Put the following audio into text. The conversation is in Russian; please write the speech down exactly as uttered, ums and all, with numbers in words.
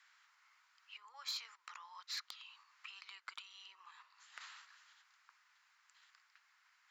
Иосиф Бродский, пилигримы.